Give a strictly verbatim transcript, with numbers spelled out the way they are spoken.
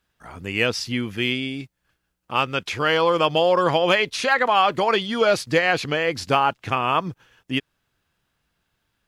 on the S U V, on the trailer, the motorhome. Hey, check them out. Go to U S dash mags dot com.